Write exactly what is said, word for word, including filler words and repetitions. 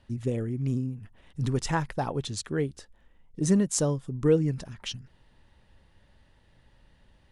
be very mean, and to attack that which is great is in itself a brilliant action.